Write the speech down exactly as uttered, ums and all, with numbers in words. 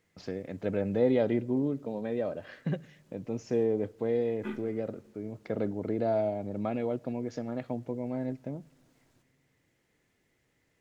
no sé, entre prender y abrir Google como media hora. Entonces después tuve que, tuvimos que recurrir a mi hermano, igual como que se maneja un poco más en el tema.